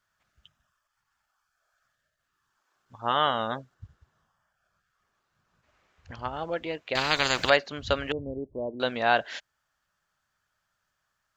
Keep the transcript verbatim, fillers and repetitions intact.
हाँ हाँ, बट यार क्या कर सकते हो भाई, तुम समझो मेरी प्रॉब्लम यार।